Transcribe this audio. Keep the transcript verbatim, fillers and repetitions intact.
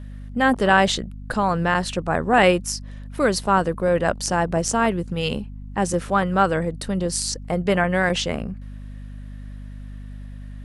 Not that I should call him master by rights, for his father growed up side by side with me, as if one mother had twinned us and been our nourishing.